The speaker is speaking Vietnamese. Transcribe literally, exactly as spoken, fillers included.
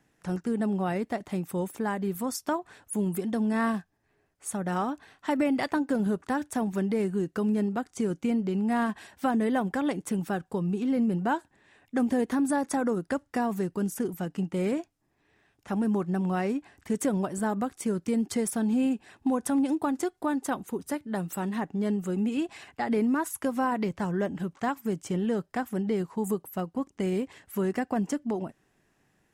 tháng tư năm ngoái tại thành phố Vladivostok, vùng Viễn Đông Nga. Sau đó, hai bên đã tăng cường hợp tác trong vấn đề gửi công nhân Bắc Triều Tiên đến Nga và nới lỏng các lệnh trừng phạt của Mỹ lên miền Bắc, đồng thời tham gia trao đổi cấp cao về quân sự và kinh tế. Tháng mười một năm ngoái, Thứ trưởng Ngoại giao Bắc Triều Tiên Choi Son-hee, một trong những quan chức quan trọng phụ trách đàm phán hạt nhân với Mỹ, đã đến Moscow để thảo luận hợp tác về chiến lược các vấn đề khu vực và quốc tế với các quan chức Bộ Ngoại giao.